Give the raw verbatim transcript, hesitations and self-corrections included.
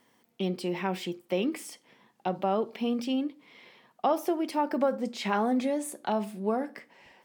into how she thinks about painting. Also, we talk about the challenges of work.